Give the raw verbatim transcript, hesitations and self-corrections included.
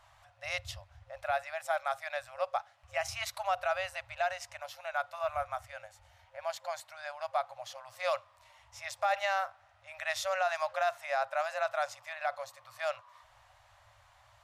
De hecho, entre las diversas naciones de Europa, y así es como a través de pilares que nos unen a todas las naciones hemos construido Europa como solución. Si España ingresó en la democracia a través de la transición y la Constitución,